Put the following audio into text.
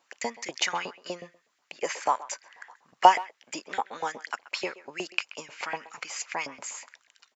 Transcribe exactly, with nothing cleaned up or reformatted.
tend to join in the assault, but did not want to appear weak in front of his friends.